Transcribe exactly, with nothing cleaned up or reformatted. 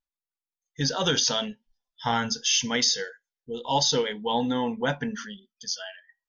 His other son, Hans Schmeisser, was also a well-known weaponry designer.